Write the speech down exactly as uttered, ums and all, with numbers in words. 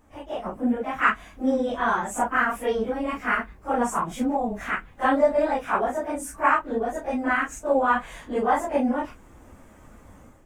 แพ็กเกจของคุณนุชนะคะมีเอ่อสปาฟรีด้วยนะคะคนละสองชั่วโมงค่ะก็เลือกได้เลยค่ะว่าจะเป็นสครับหรือว่าจะเป็นมาร์คตัวหรือว่าจะเป็นนวด